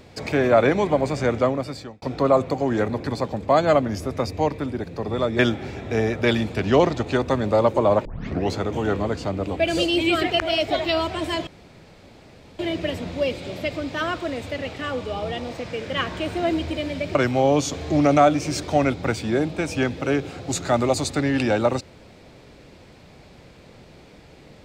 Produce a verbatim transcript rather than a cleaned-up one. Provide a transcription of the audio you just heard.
que haremos, vamos a hacer ya una sesión con todo el alto gobierno que nos acompaña, la ministra de Transporte, el director de la, el, eh, del Interior. Yo quiero también dar la palabra al vocero del gobierno, Alexander López. Pero ministro, antes de eso, ¿qué va a pasar con el presupuesto? Se contaba con este recaudo, ahora no se tendrá. ¿Qué se va a emitir en el decreto? Haremos un análisis con el presidente, siempre buscando la sostenibilidad y la responsabilidad